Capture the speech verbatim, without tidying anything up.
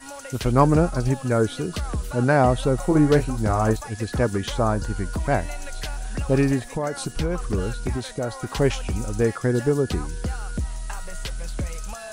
The phenomena of hypnosis are now so fully recognised as established scientific facts that it is quite superfluous to discuss the question of their credibility.